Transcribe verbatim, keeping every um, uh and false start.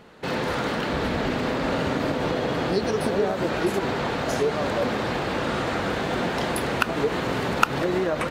यही रुक सकते हैं आप।